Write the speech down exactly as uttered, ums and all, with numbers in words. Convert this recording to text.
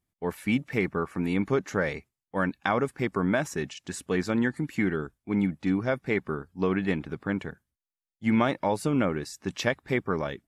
or feed paper from the input tray, or an out-of-paper message displays on your computer when you do have paper loaded into the printer. You might also notice the check paper light